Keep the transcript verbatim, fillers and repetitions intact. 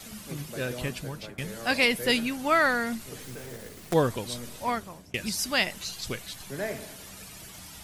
uh, catch more chicken. Okay, so you were... Oracles. Oracles. Yes. You switched. Switched. Renee.